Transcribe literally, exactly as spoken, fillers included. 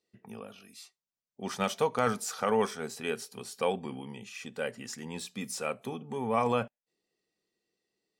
не ложись. Уж на что, кажется, хорошее средство столбы в уме считать, если не спится, а тут бывало...